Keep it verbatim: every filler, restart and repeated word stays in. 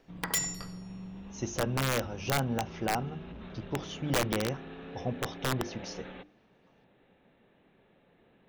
C'est sa mère Jeanne la Flamme qui poursuit la guerre, remportant des succès.